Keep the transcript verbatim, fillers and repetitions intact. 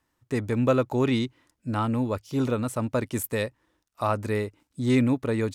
ಬೆಂಬಲ ಕೋರಿ ನಾನು ವಕೀಲ್ರನ್ನ ಸಂಪರ್ಕಿಸ್ದೆ, ಆದ್ರೆ ಏನೂ ಪ್ರಯೋಜ್ನ.